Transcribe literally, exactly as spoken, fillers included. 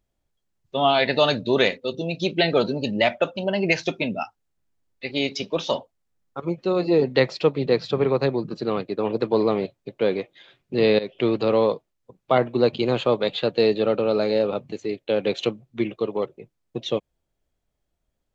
তোমার এটা তো অনেক দূরে, তো তুমি কি প্ল্যান করো? তুমি কি ল্যাপটপ কিনবা নাকি ডেস্কটপ কিনবা? এটা কি ঠিক করছো? আমি তো ওই যে ডেস্কটপই ডেস্কটপের কথাই বলতেছিলাম আর কি, তোমাকে তো বললামই একটু আগে যে একটু ধরো পার্ট গুলা কিনা সব একসাথে জোড়া টোরা লাগাই ভাবতেছি একটা ডেস্কটপ বিল্ড করবো আর কি, বুঝছো।